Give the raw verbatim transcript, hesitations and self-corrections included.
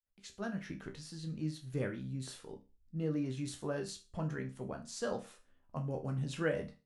Explanatory criticism is very useful, nearly as useful as pondering for oneself on what one has read.